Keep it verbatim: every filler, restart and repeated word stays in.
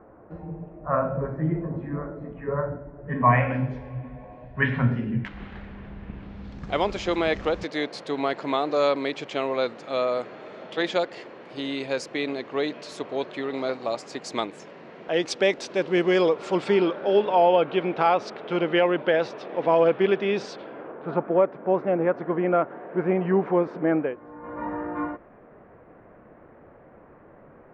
uh, to a safe and secure environment will continue. I want to show my gratitude to my commander, Major General uh, Treshak. He has been a great support during my last six months. I expect that we will fulfill all our given tasks to the very best of our abilities to support Bosnia and Herzegovina within EUFOR's mandate.